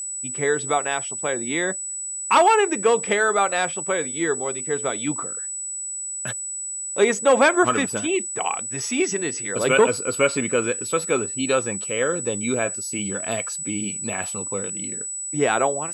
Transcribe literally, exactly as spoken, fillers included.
he cares about National Player of the Year. I want him to go care about National Player of the Year more than he cares about euchre. Like, it's November fifteenth, dog. The season is here. Like, especially, go... especially because especially because if he doesn't care, then you have to see your ex be National Player of the Year. Yeah, I don't want to